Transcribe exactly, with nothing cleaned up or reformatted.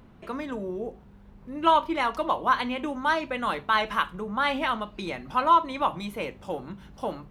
ก็ไม่รู้รอบที่แล้วก็บอกว่าอันนี้ดูไหม้ไปหน่อยปลายผักดูไหม้ให้เอามาเปลี่ยนพอรอบนี้บอกมีเศษผมผม